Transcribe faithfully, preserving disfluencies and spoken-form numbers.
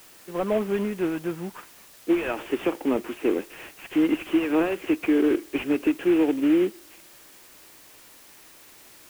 C'est vraiment venu de, de vous? Oui, alors c'est sûr qu'on m'a poussé, ouais. Ce qui, ce qui est vrai, c'est que je m'étais toujours dit,